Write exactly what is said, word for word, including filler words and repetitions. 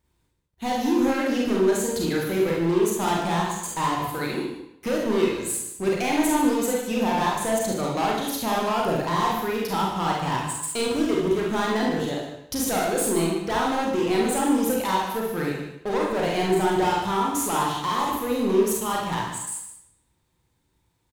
Have you heard you can listen to your favorite news podcasts ad-free? Good news! With Amazon Music, you have access to the largest catalog of ad-free top podcasts, included with your Prime membership. To start listening, download the Amazon Music app for free, or go to amazon dot com slash ad-free news podcasts.